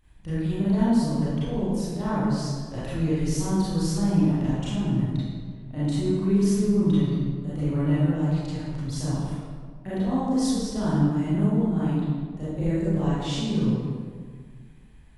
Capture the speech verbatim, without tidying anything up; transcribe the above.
There came a damsel that told Cydarus that three of his sons were slain at that tournament, and two grievously wounded, that they were never like to help himself. And all this was done by a noble knight that bare the black shield.